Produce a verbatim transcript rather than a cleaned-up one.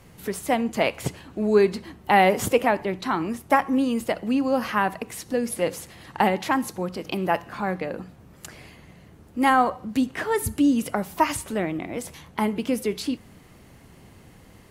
for Semtex would uh, stick out their tongues, that means that we will have explosives uh, transported in that cargo. Now, because bees are fast learners and because they're cheap,